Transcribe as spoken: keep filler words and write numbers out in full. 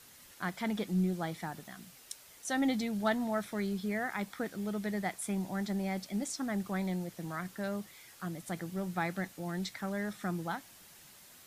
uh, kind of get new life out of them. So I'm going to do one more for you here. I put a little bit of that same orange on the edge, and this time I'm going in with the Morocco. Um, it's like a real vibrant orange color from Luck.